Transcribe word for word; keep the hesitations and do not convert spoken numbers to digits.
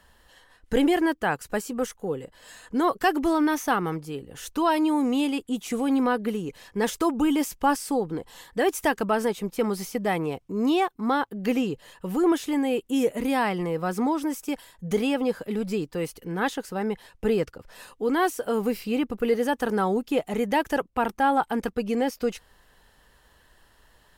Примерно так, спасибо школе. Но как было на самом деле? Что они умели и чего не могли? На что были способны? Давайте так обозначим тему заседания. Не могли. Вымышленные и реальные возможности древних людей, то есть наших с вами предков. У нас в эфире популяризатор науки, редактор портала антропогенез точка ру.